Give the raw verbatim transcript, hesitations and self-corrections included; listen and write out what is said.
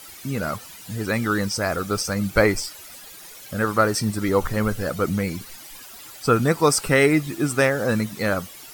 you know, his angry and sad are the same face. And everybody seems to be okay with that but me. So Nicolas Cage is there, and uh,